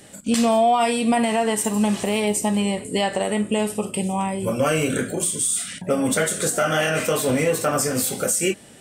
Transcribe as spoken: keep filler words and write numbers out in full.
Y no hay manera de hacer una empresa ni de, de atraer empleos porque no hay... Pues no hay recursos. Los muchachos que están allá en Estados Unidos están haciendo su casita.